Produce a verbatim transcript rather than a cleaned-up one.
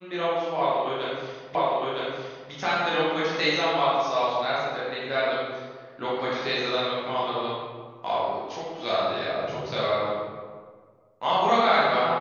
bir havuzu vardı böyle. Vardı böyle. Bir tane de lokmacı teyzem vardı sağ olsun. Her seferinde giderdim. Lokmacı teyzeden lokma alırdım. Abi çok güzeldi ya. Çok severdim. Aa Burak galiba.